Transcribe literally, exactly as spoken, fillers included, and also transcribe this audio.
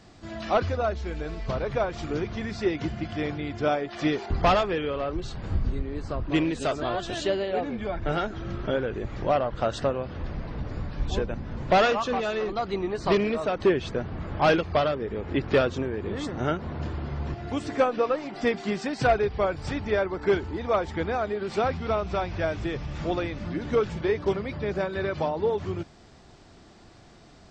Arkadaşlarının para karşılığı kiliseye gittiklerini iddia etti. Para veriyorlarmış. Dinini satmak. Dinini satmak. Öyle diyor arkadaşlar. Öyle diyor. Var arkadaşlar var. Şeyden. Para için yani dinini satıyor, dinini satıyor işte. Aylık para veriyor. İhtiyacını veriyor işte. Hı. Bu skandala ilk tepkisi Saadet Partisi Diyarbakır İl Başkanı Ali Rıza Güran'dan geldi. Olayın büyük ölçüde ekonomik nedenlere bağlı olduğunu